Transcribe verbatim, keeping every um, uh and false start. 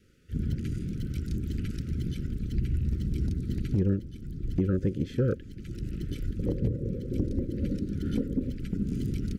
You don't, you don't think he should?